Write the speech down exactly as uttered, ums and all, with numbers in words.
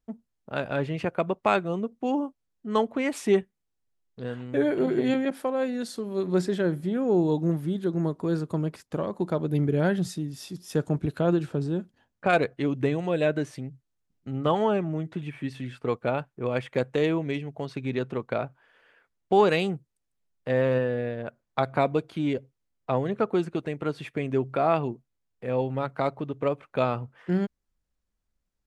A, a gente acaba pagando por não conhecer, né? Eu, Não tem eu, eu jeito. ia falar isso. Vo- Você já viu algum vídeo, alguma coisa, como é que troca o cabo da embreagem? Se, se, se é complicado de fazer? Cara, eu dei uma olhada assim. Não é muito difícil de trocar. Eu acho que até eu mesmo conseguiria trocar. Porém, é, acaba que a única coisa que eu tenho para suspender o carro é o macaco do próprio carro. Hum,